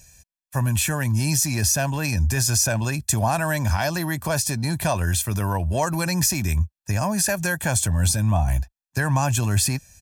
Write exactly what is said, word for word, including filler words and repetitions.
From ensuring easy assembly and disassembly to honoring highly requested new colors for their award-winning seating, they always have their customers in mind. Their modular seat